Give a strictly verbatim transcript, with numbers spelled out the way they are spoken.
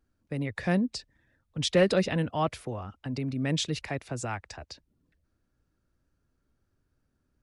wenn ihr könnt, und stellt euch einen Ort vor, an dem die Menschlichkeit versagt hat.